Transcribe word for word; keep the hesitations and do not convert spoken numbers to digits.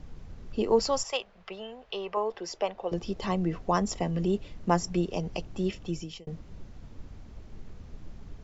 He also said being able to spend quality time with one's family must be an active decision